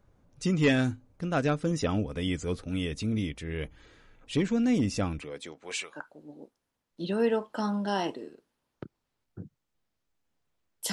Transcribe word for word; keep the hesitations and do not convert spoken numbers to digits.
今天跟大家分享我的一则从业经历之谁说内向者就不适合。いろいろ考える